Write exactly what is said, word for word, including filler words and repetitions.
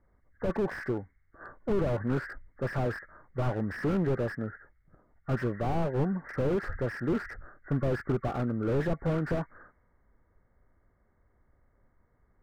Da guckst du. Oder auch nicht. Das heißt, warum sehen wir das nicht? Also warum fällt das Licht zum Beispiel bei einem Laserpointer